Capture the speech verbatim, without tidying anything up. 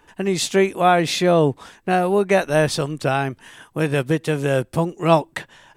any Streetwise show. Now, we'll get there sometime with a bit of the punk rock